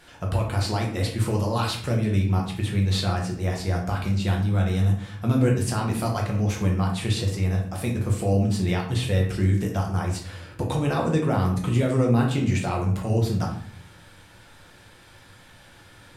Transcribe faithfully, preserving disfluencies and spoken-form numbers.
a podcast like this before the last Premier League match between the sides at the Etihad back in January, and I remember at the time it felt like a must-win match for City, and I think the performance and the atmosphere proved it that night. But coming out of the ground, could you ever imagine just how important that